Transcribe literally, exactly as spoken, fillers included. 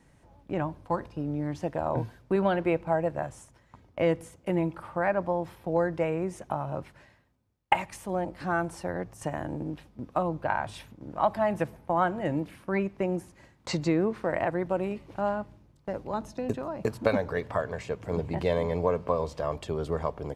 you know, fourteen years ago. We want to be a part of this. It's an incredible four days of excellent concerts and, oh gosh, all kinds of fun and free things to do for everybody uh, that wants to enjoy. It's been a great partnership from the beginning, and what it boils down to is we're helping the